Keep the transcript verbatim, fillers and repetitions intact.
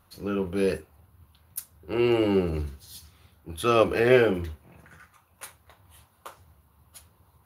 It's a little bit. Mmm. What's up, M?